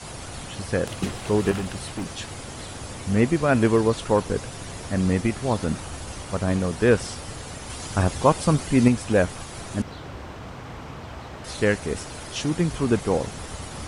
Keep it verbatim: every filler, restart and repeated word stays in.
she said, goaded into speech. Maybe my liver was torpid, and maybe it wasn't, but I know this. I have got some feelings left, and staircase, shooting through the door.